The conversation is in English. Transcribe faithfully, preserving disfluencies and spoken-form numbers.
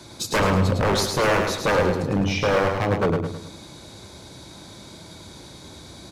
stones are still exposed in Shell Harbour.